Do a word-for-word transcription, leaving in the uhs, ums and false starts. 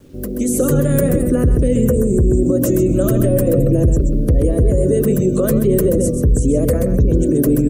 You saw the red flag, baby, but you ignored the red flag. Yeah, yeah, baby, you can't do this. See, I can't change, baby, you